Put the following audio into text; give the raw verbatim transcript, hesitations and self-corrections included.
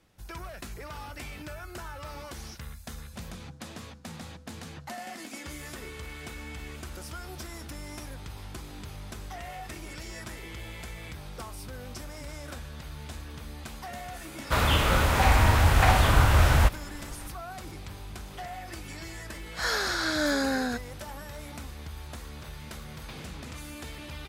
Du, ich lass dich nicht mehr los. Ewige Liebe, das wünsche ich dir. Ewige Liebe, das wünsche ich mir. Ewige Liebe, für uns zwei. Ewige Liebe.